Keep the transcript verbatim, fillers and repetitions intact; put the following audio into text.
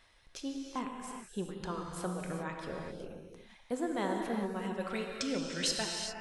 T X, he went on somewhat oracularly, is a man for whom I have a great deal of respect.